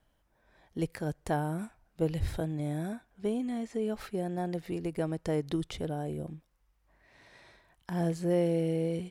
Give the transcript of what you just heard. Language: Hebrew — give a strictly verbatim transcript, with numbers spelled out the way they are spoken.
לקראתה ולפניה, והנה איזה יופי, ענן הביא לי גם את העדות שלה היום. אז